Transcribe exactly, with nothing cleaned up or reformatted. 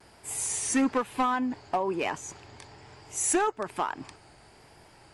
Super fun? Oh yes. Super fun!